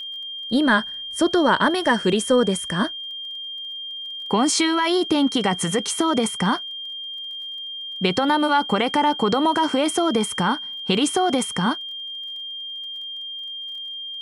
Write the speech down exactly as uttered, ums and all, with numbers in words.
今、外は雨が降りそうですか？今週はいい天気が続きそうですか？ベトナムはこれから子供が増えそうですか？減りそうですか？